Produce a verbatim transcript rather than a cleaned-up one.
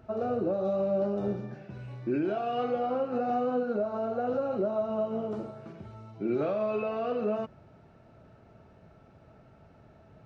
La la la la la la la la la la la la.